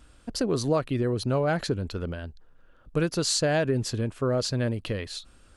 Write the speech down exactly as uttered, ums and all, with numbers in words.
Perhaps it was lucky there was no accident to the men, but it's a sad incident for us in any case.